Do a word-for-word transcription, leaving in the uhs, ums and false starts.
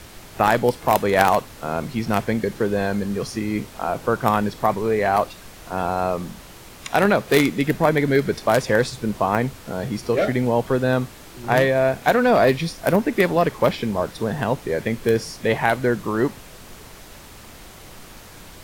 Thibault's probably out. Um, he's not been good for them, and you'll see uh, Furkan is probably out. Um, I don't know. They they could probably make a move, but Tobias Harris has been fine. Uh, he's still yep. shooting well for them. Mm-hmm. I uh, I don't know. I just I don't think they have a lot of question marks when healthy. I think this they have their group.